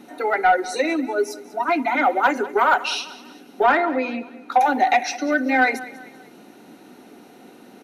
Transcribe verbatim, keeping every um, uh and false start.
during our Zoom was, why now? Why the rush? Why are we calling the extraordinary